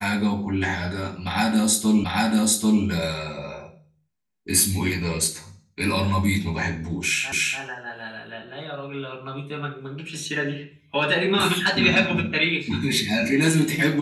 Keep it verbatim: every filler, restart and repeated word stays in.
حاجة وكل حاجة ما عدا يا اسطى، ما عدا يا اسطى ال- آه، اسمه ايه ده يا اسطى؟ القرنبيط ما بحبوش. لا لا لا لا لا لا, لا يا راجل، الأرنبيط ما ما نجيبش السيرة دي. هو تقريبا ما فيش حد بيحبه في التاريخ. مش عارف، في ناس بتحبه